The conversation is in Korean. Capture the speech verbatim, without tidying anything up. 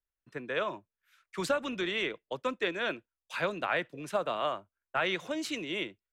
텐데요. 교사분들이 어떤 때는 과연 나의 봉사가, 나의 헌신이